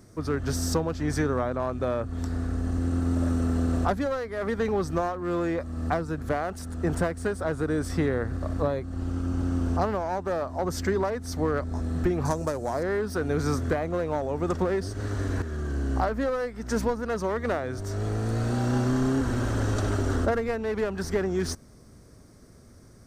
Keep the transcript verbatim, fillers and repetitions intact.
roads are just so much easier to ride on. The I feel like everything was not really as advanced in Texas as it is here. Like, I don't know, all the all the street lights were being hung by wires and it was just dangling all over the place. I feel like it just wasn't as organized. Then again, maybe I'm just getting used to